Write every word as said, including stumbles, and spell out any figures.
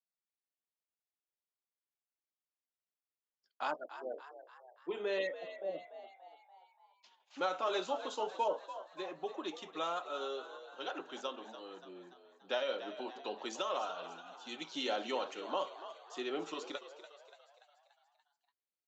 Ah, d'accord. Oui, mais mais attends, les offres sont fortes. Les- beaucoup d'équipes là, euh, regarde le président de, de- d'ailleurs, le- ton président là, celui qui est à Lyon actuellement, c'est les mêmes choses qu'il a.